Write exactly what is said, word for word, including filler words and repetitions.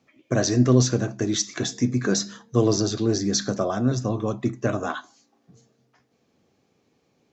Presenta les característiques típiques de les esglésies catalanes del gòtic tardà.